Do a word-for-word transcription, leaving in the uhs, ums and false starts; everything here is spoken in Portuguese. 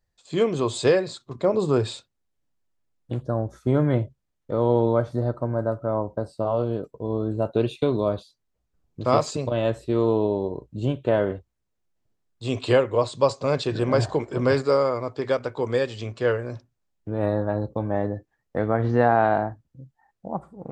Filmes ou séries? Qualquer um dos dois. Então, filme, eu gosto de recomendar para o pessoal os atores que eu gosto. Não sei Ah, se tu sim. conhece o Jim Carrey. Jim Carrey, gosto bastante. Ele é mais, com- é mais da, na pegada da comédia, Jim Carrey, né? É, mais comédia. Eu gosto da uma,